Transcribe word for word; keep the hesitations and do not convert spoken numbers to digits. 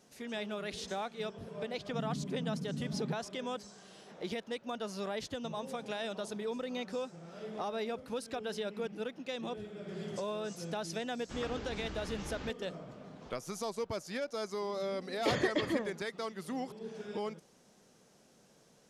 Ich fühle mich eigentlich noch recht stark. Ich hab, bin echt überrascht gewesen, dass der Typ so Gas gegeben hat. Ich hätte nicht gemeint, dass er so reinstimmt am Anfang gleich und dass er mich umbringen kann. Aber ich habe gewusst gehabt, dass ich einen guten Rückengame habe und dass, wenn er mit mir runtergeht, dass ich in der Mitte. Das ist auch so passiert. Also ähm, er hat ja im Prinzip den Takedown gesucht und